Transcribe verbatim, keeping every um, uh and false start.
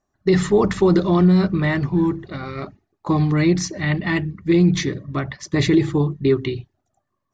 They fought for the honor, manhood, uh, comrades, and adventure, but especially for duty.